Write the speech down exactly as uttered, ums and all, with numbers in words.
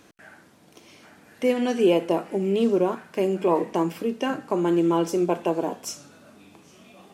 Té una dieta omnívora que inclou tant fruita com animals invertebrats.